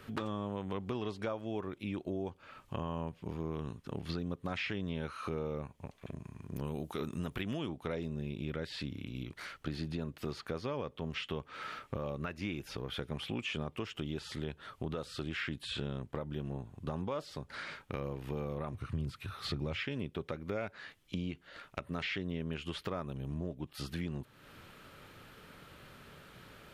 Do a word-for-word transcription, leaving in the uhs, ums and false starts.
Был разговор и о взаимоотношениях напрямую Украины и России. И президент сказал о том, что надеется, во всяком случае, на то, что если удастся решить проблему Донбасса в рамках Минских соглашений, то тогда и отношения между странами могут сдвинуться.